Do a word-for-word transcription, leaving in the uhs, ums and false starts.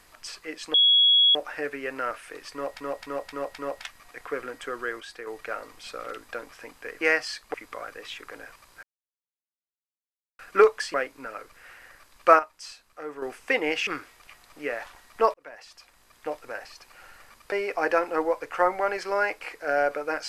it's not, not heavy enough. It's not, not, not, not, not equivalent to a real steel gun. So don't think that, yes, if you buy this, you're going to... Looks great, no. But overall finish, mm, yeah, not the best. Not the best. I don't know what the chrome one is like, uh, but that's